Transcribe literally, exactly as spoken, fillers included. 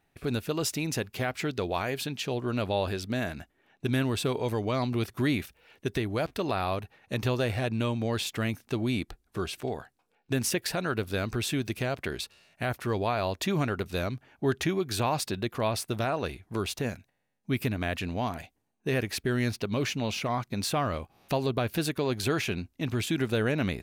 When the Philistines had captured the wives and children of all his men, the men were so overwhelmed with grief that they wept aloud until they had no more strength to weep. Verse four. Then six hundred of them pursued the captors. After a while, two hundred of them were too exhausted to cross the valley. Verse ten. We can imagine why. They had experienced emotional shock and sorrow, followed by physical exertion in pursuit of their enemies.